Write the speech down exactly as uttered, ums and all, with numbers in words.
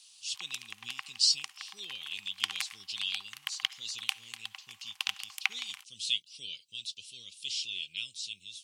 Spending the week in Saint Croix in the U S Virgin Islands, the president rang in twenty twenty-three from Saint Croix once before officially announcing his